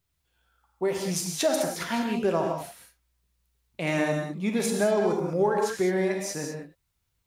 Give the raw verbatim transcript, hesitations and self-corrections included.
where he's just a tiny bit off. And you just know with more experience and